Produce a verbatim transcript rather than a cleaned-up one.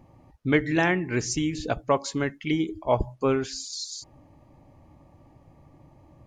Midland receives approximately of per